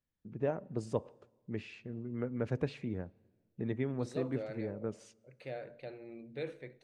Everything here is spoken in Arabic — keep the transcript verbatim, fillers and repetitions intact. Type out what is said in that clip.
بتاع بالظبط، مش م- ما فتش فيها، لان في ممثلين بالظبط بيفتوا فيها يعني. بس. ك... كان بيرفكت